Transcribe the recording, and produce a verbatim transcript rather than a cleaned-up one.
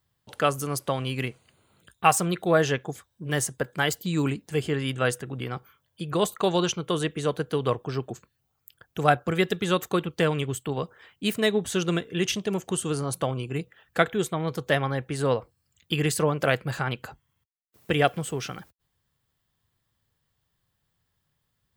подкаст за настолни игри. Аз съм Николай Жеков, днес е петнайсети юли две хиляди и двайсета година и гост ко-водещ на този епизод е Теодор Кожуков. Това е първият епизод, в който Тео ни гостува и в него обсъждаме личните му вкусове за настолни игри, както и основната тема на епизода – игри с Roll and Write механика. Приятно слушане!